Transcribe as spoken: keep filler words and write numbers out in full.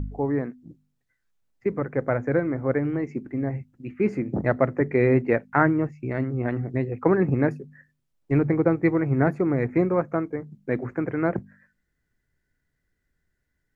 poco bien. Sí, porque para ser el mejor en una disciplina es difícil. Y aparte que es llevar años y años y años en ella. Es como en el gimnasio. Yo no tengo tanto tiempo en el gimnasio, me defiendo bastante, me gusta entrenar,